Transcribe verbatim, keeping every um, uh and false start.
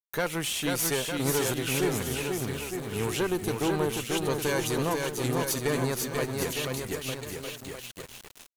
кажущийся неразрешимым. Неужели ты думаешь, что ты одинок, и у тебя нет поддержки?